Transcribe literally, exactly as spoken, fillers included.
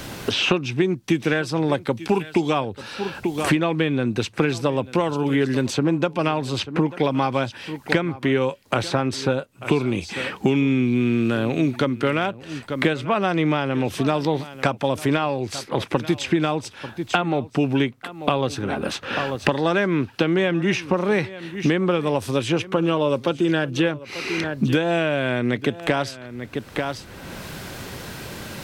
Sots vint-i-tres en la que Portugal, finalment, després de la pròrroga i el llançament de penals, es proclamava campió a Sança Torní. Un, un campionat que es va anar animant amb el final del, cap a la final, els, els partits finals, amb el públic a les grades. Parlarem també amb Lluís Ferrer, membre de la Federació Espanyola de Patinatge, de, en aquest cas, en aquest cas,